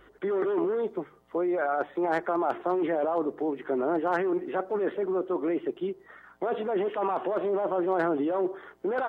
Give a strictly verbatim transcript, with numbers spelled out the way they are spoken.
piorou muito, foi assim a reclamação em geral do povo de Canaã. Já, reuni, já conversei com o doutor Gleice aqui. Antes da gente tomar posse, a gente vai fazer uma reunião. Primeira